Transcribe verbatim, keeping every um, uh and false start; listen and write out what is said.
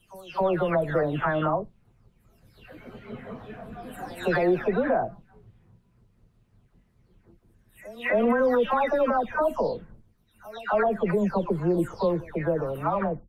Always in like during timeout. Because I used to do that. And when we're talking about couples, I like to bring couples really close together. Not like